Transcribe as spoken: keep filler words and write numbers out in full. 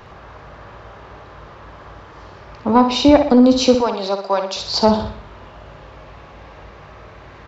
вообще он ничего не закончится